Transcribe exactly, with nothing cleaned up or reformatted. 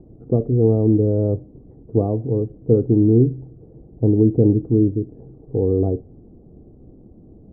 Clock is around uh, twelve or thirteen moves, and we can decrease it for like